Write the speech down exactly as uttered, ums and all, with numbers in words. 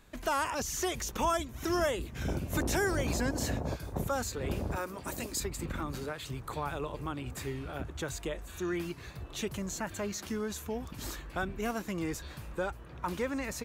That a six point three for two reasons. Firstly, um, I think sixty pounds was actually quite a lot of money to uh, just get three chicken satay skewers for. Um, the other thing is that I'm giving it a